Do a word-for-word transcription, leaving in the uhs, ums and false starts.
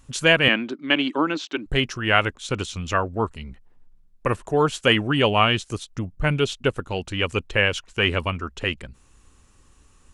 To that end, many earnest and patriotic citizens are working, but of course they realize the stupendous difficulty of the task they have undertaken.